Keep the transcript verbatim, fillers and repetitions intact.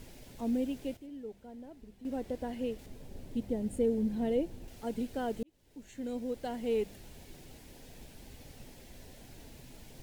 अमेरिकेतील लोकांना भीती वाटत आहे की त्यांचे उन्हाळे अधिकाधिक उष्ण होत आहेत.